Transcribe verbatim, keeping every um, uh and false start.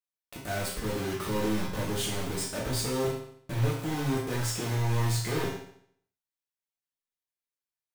as per the recording and publishing of this episode, and hopefully your Thanksgiving was good.